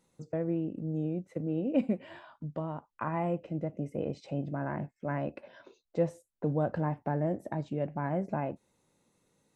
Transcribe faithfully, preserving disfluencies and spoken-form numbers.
It's very new to me, but I can definitely say it's changed my life. Like just the work-life balance, as you advised, like